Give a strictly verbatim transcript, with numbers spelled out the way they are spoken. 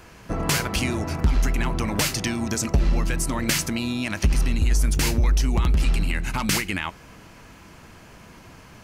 Grab a pew, I'm freaking out, don't know what to do. There's an old war vet snoring next to me, and I think he's been here since World War Two. I'm peeking here, I'm wigging out.